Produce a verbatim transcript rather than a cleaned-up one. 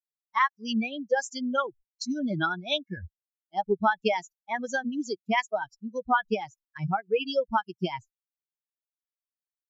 Aptly named Dustin Nope. Tune in on Anchor, Apple Podcast, Amazon Music, Castbox, Google Podcast, iHeartRadio, Pocket Cast,